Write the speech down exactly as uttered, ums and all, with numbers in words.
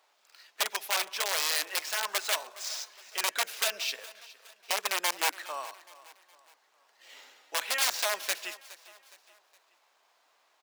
People find joy in exam results, in a good friendship, even in a new car. Well, here in Psalm fifty,